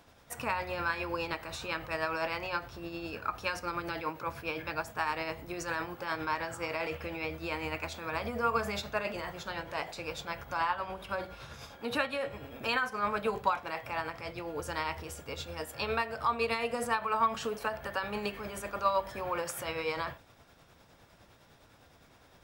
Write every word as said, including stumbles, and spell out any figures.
Ez kell nyilván jó énekes, ilyen például a Reni, aki, aki azt gondolom, hogy nagyon profi egy Megasztár győzelem után, már azért elég könnyű egy ilyen énekesnővel együtt dolgozni, és hát a Reginát is nagyon tehetségesnek találom, úgyhogy, úgyhogy én azt gondolom, hogy jó partnerek kellenek egy jó zene elkészítéséhez. Én meg amire igazából a hangsúlyt fektetem mindig, hogy ezek a dolgok jól összejöjjenek.